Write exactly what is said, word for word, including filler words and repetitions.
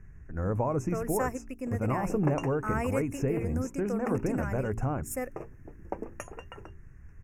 of Odyssey Sports. With an awesome network and great savings, there's never been a better time.